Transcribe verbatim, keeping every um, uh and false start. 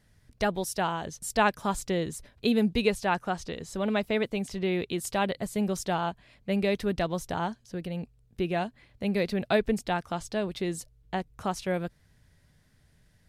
double stars, star clusters, even bigger star clusters. So one of my favorite things to do is start at a single star, then go to a double star, so we're getting bigger, then go to an open star cluster, which is a cluster of a